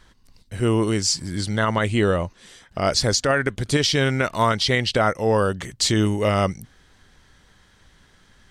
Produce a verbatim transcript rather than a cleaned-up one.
who is is now my hero, uh, has started a petition on change dot org to um,